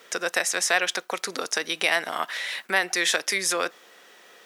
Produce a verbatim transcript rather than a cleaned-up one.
a Tesztvárost, akkor tudod, hogy igen, a mentős, a tűzolt,